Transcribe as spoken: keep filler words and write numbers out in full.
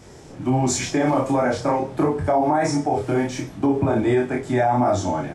do sistema florestal tropical mais importante do planeta, que é a Amazônia.